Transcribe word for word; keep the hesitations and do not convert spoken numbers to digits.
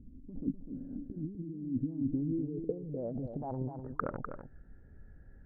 Just about a month ago.